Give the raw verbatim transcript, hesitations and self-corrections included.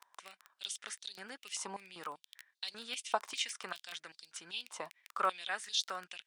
распространены по всему миру. Они есть фактически на каждом континенте, кроме разве что Антарктиды.